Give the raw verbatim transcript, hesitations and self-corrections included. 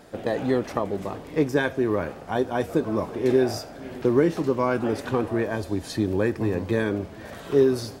that you're troubled by. Exactly right. I, I think, look, it is the racial divide in this country, as we've seen lately again, is